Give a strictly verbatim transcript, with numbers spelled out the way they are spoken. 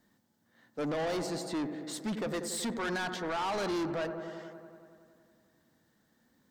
The noise is to speak of its supernaturality, but